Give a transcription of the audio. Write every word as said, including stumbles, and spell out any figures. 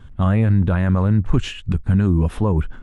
I and Diamelen pushed the canoe afloat,